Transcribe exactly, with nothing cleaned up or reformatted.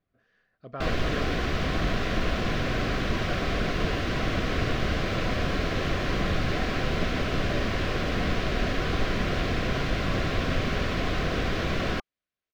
about